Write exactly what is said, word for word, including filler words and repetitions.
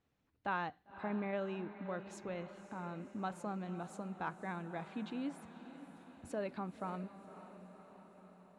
that primarily works with um, Muslim and Muslim background refugees. So they come from